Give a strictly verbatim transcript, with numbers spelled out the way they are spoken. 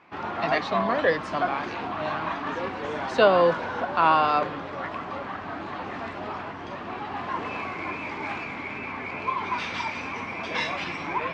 and actually murdered somebody. You know? So, um,